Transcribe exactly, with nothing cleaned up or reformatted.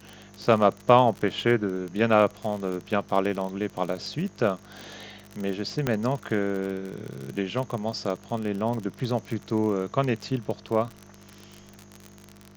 Ça m'a pas empêché de bien apprendre, de bien parler l'anglais par la suite. Mais je sais maintenant que les gens commencent à apprendre les langues de plus en plus tôt. Euh, Qu'en est-il pour toi?